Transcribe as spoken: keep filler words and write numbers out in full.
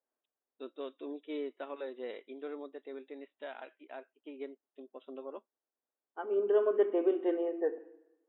তো তো তুমি কি তাহলে যে ইনডোরের মধ্যে টেবিল টেনিসটা আর কি আর কি কি গেম তুমি পছন্দ করো? আমি ইনডোরের মধ্যে টেবিল টেনিস